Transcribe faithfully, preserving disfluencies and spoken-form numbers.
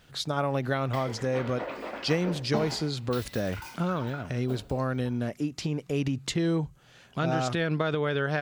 It's not only Groundhog's Day, but James Joyce's birthday. Oh, yeah. He was born in uh, eighteen eighty-two. Understand, uh, by the way, there